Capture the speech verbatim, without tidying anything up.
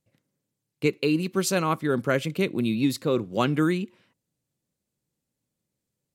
Get eighty percent off your impression kit when you use code WONDERY